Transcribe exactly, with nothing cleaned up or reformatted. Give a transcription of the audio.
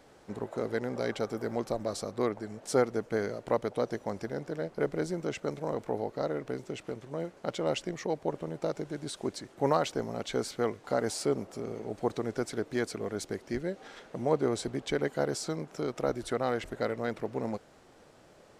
Pentru că venind aici atât de mulți ambasadori din țări de pe aproape toate continentele, reprezintă și pentru noi o provocare, reprezintă și pentru noi, în același timp, și o oportunitate de discuții. Cunoaștem în acest fel care sunt oportunitățile piețelor respective, în mod deosebit cele care sunt tradiționale și pe care noi, într-o bună